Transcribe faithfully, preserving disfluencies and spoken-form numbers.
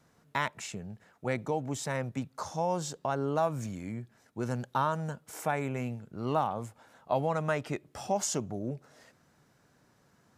action where God was saying, because I love you with an unfailing love, I want to make it possible